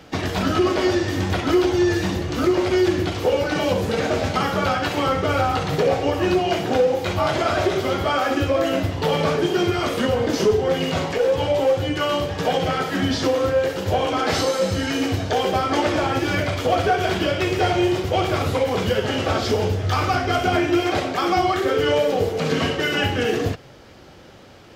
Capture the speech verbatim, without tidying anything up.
Alágbádá ilé, aláwọ̀ tẹ̀lé ọ̀rọ̀, ìrìngbèrègbè.